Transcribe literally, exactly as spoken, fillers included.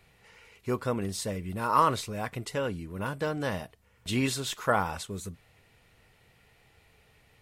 He'll come in and save you. Now, honestly, I can tell you, when I done that, Jesus Christ was the